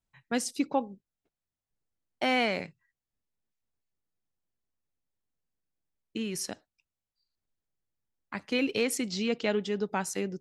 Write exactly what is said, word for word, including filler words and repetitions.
Mas ficou. É, isso. Aquele, esse dia que era o dia do passeio do